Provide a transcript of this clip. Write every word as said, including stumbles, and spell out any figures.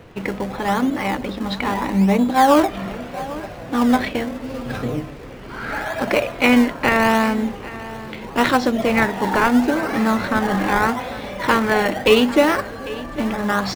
Ik heb opgedaan. Nou ja, een beetje mascara en wenkbrauwen. Waarom lach je? Oké, okay, en uh, wij gaan zo meteen naar de vulkaan toe. En dan gaan we daar gaan we eten. En daarnaast